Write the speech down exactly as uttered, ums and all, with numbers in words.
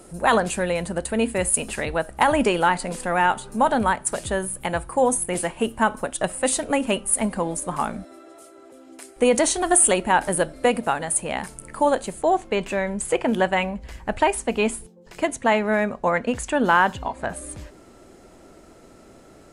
well and truly into the twenty-first century with L E D lighting throughout, modern light switches, and of course there's a heat pump which efficiently heats and cools the home. The addition of a sleep out is a big bonus here. Call it your fourth bedroom, second living, a place for guests, kids' playroom, or an extra large office.